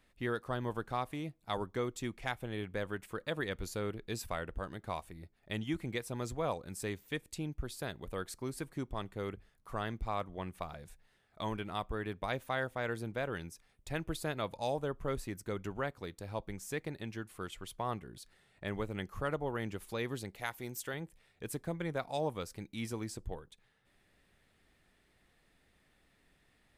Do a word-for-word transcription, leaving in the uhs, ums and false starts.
Here at Crime Over Coffee, our go-to caffeinated beverage for every episode is Fire Department Coffee, and you can get some as well and save fifteen percent with our exclusive coupon code crime pod fifteen. Owned and operated by firefighters and veterans, ten percent of all their proceeds go directly to helping sick and injured first responders. And with an incredible range of flavors and caffeine strength, it's a company that all of us can easily support.